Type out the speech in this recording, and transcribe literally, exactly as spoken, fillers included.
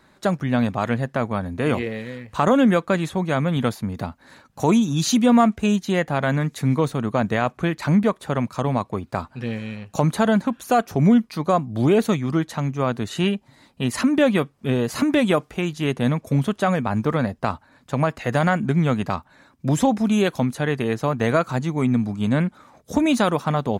장 분량의 말을 했다고 하는데요. 예. 발언을 몇 가지 소개하면 이렇습니다. 거의 이십여만 페이지에 달하는 증거 서류가 내 앞을 장벽처럼 가로막고 있다. 네. 검찰은 흡사 조물주가 무에서 유를 창조하듯이 삼백여, 삼백여 페이지에 되는 공소장을 만들어냈다. 정말 대단한 능력이다. 무소불위의 검찰에 대해서 내가 가지고 있는 무기는 호미자료 하나도